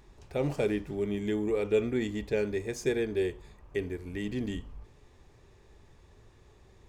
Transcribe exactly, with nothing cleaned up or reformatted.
Tamharit woni lewru adandu e hitande hesere nde e nder leydi ndi.